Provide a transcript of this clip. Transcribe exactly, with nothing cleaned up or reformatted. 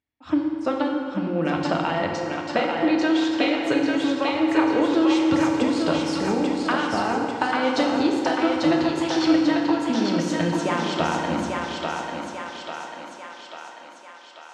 Wochen, sondern Monate alt. Weltpolitisch geht's in diesen Wochen chaotisch bis düster zu. Aber bei Gen Easter dürfen wir tatsächlich mit der News ins Jahr starten.